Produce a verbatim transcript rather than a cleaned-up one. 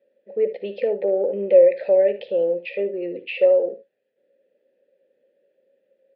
with Vicky Ball in their Carole King tribute show.